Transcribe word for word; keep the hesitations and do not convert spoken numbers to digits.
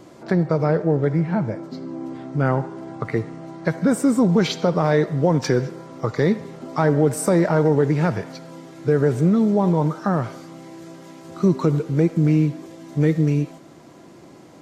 think that I already have it. Now, okay, if this is a wish that I wanted, okay, I would say I already have it. There is no one on earth who could make me, make me